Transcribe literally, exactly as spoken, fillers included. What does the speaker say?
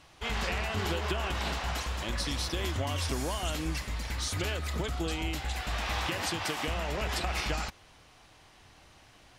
And the dunk. N C State wants to run. Smith quickly gets it to go. What a tough shot.